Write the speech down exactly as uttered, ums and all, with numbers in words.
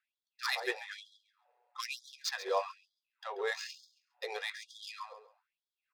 Daeth yn gweithterion dywyll enghreifftiol.